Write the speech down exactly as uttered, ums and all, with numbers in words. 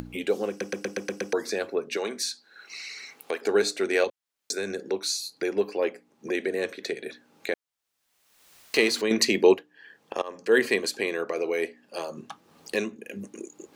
You don't want to, for example, at joints, like the wrist or the elbow, then it looks, they look like they've been amputated. Okay. Case Wayne Thiebaud, um, very famous painter, by the way, um, and